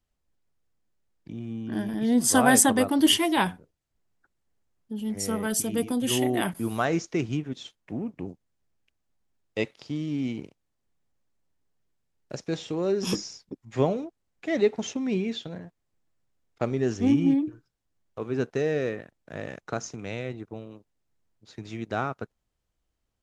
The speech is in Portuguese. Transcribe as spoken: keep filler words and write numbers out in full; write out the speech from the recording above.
É, E a gente isso só vai vai saber acabar quando chegar. acontecendo. A gente só É, vai saber e, quando e o, chegar. e o mais terrível disso tudo é que as pessoas vão querer consumir isso, né? Famílias Uhum, ricas, talvez até é, classe média, vão, vão se endividar para